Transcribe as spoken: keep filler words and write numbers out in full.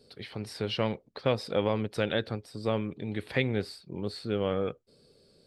Ich fand es ja schon krass. Er war mit seinen Eltern zusammen im Gefängnis. Musst du dir mal